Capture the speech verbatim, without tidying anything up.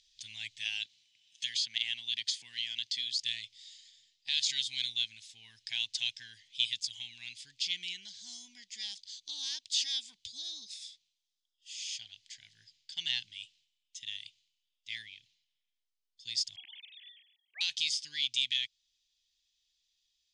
Something like that. There's some analytics for you on a Tuesday. Astros win eleven to four. Kyle Tucker, he hits a home run for Jimmy in the homer draft. Oh, I'm Trevor Plouffe. Shut up, Trevor. Come at me today. Dare you. Please don't. Rockies three, D-back